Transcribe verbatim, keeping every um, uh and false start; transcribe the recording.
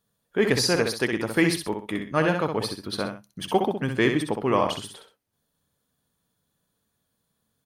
Kõigest sellest tegi ta Facebooki naljaka postituse, mis kogub nüüd veebis populaarsust.